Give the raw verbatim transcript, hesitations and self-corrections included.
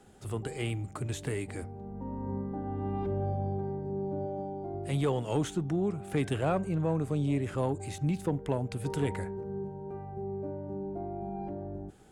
van de Eem kunnen steken. En Johan Oosterboer, veteraan-inwoner van Jericho, is niet van plan te vertrekken.